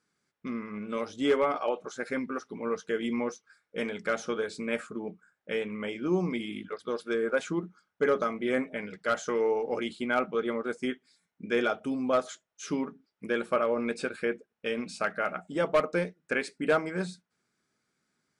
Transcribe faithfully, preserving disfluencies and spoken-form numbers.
mmm, nos lleva a otros ejemplos como los que vimos en el caso de Snefru en Meidum y los dos de Dashur, pero también en el caso original, podríamos decir, de la tumba Shur del faraón Necherjet en Saqqara. Y aparte, tres pirámides